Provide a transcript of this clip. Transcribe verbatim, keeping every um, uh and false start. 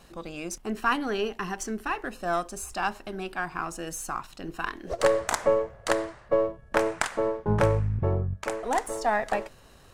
to use. And finally, I have some fiberfill to stuff and make our houses soft and fun. Let's start by